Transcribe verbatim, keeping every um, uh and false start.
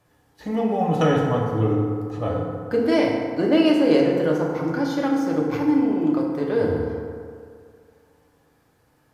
생명보험사에서만 그걸 팔아요? 근데 은행에서 예를 들어서 방카슈랑스로 파는 것들은